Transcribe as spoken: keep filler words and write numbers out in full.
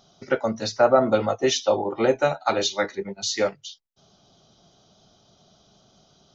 sempre contestava amb el mateix to burleta a les recriminacions.